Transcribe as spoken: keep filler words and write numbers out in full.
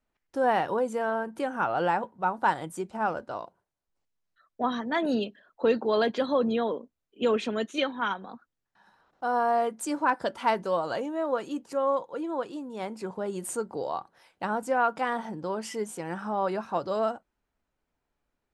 对，我已经订好了来往返的机票了都。哇，那你回国了之后，你有有什么计划吗？呃，计划可太多了，因为我一周，因为我一年只回一次国，然后就要干很多事情，然后有好多